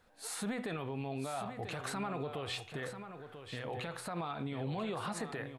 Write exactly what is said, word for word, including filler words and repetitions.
全ての部門がお客様のことを知って、お客様に思いを馳せて